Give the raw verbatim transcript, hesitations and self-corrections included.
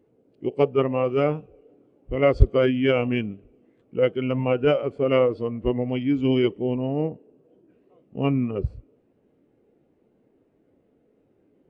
يقدر ماذا؟ ثلاثة أيام، لكن لما جاء ثلاث فمميزه يكون مؤنث.